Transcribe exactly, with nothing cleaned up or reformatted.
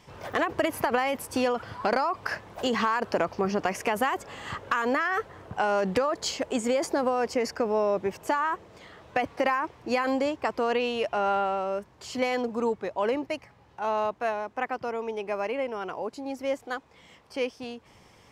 Она представляет стиль рок и хард-рок, можно так сказать. Она э, дочь известного чешского певца Petra Jandy, который э, член группы Olympic, э, про которую мы не говорили, но она очень известна в Чехии.